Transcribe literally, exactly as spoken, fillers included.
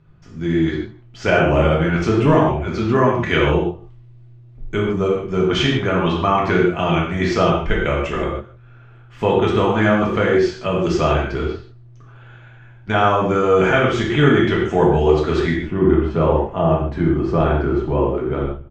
the satellite. I mean, it's a drone. It's a drone kill. It was the, the machine gun was mounted on a Nissan pickup truck, focused only on the face of the scientist. Now, the head of security took four bullets because he threw himself onto the scientist while the gun